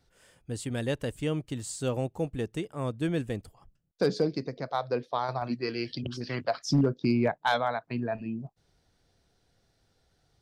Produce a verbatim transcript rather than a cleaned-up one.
M. Mallette affirme qu'ils seront complétés en deux mille vingt-trois. C'est le seul qui était capable de le faire dans les délais qui nous étaient impartis, là, qui est avant la fin de l'année.